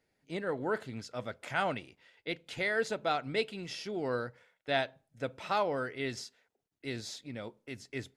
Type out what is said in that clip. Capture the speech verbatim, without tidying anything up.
inner workings of a county. It cares about making sure that the power is is you know is is